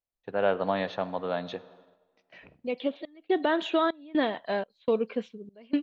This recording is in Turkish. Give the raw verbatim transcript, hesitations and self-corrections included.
Şeyler her zaman yaşanmalı bence. Ya kesinlikle ben şu an yine e, soru kısmındayım.